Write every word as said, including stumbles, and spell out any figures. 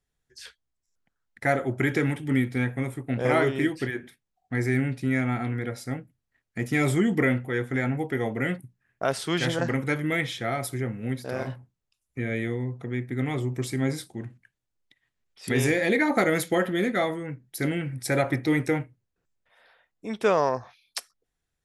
Cara, o preto é muito bonito, né? Quando eu fui É comprar, eu queria o bonito. preto, mas aí não tinha a a numeração. Aí tinha azul e o branco. Aí eu falei, ah, não vou pegar o branco, Ah, porque suja, acho que o né? branco deve manchar, suja muito e É, tal. E aí eu acabei pegando o azul por ser mais escuro. Mas sim. é, é legal, cara, é um esporte bem legal, viu? Você não se adaptou, então? Então,